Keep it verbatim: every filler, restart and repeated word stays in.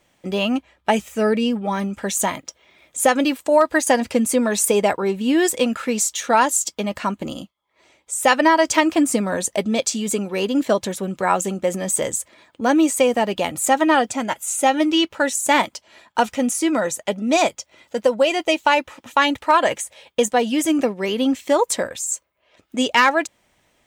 by thirty-one percent. seventy-four percent of consumers say that reviews increase trust in a company. Seven out of ten consumers admit to using rating filters when browsing businesses. Let me say that again. Seven out of ten, that's seventy percent of consumers admit that the way that they fi- find products is by using the rating filters. The average